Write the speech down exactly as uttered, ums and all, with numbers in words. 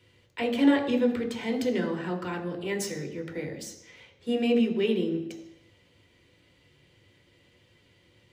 I cannot even pretend to know how God will answer your prayers. He may be waiting